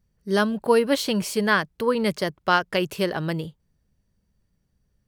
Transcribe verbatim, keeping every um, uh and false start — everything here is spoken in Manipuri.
ꯂꯝꯀꯣꯏꯕꯁꯤꯡꯁꯤꯅ ꯇꯣꯏꯅ ꯆꯠꯄ ꯀꯩꯊꯦꯜ ꯑꯃꯅꯤ꯫